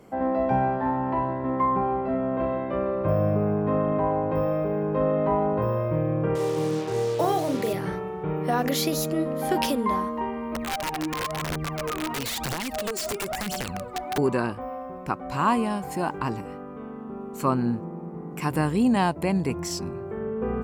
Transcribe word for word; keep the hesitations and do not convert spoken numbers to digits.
Ohrenbär. Hörgeschichten für Kinder. Die streitlustige Köchin oder Papaya für alle von Katharina Bendixen.